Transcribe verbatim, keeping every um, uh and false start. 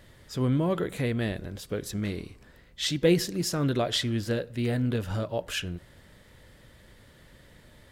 So when Margaret came in and spoke to me, she basically sounded like she was at the end of her option.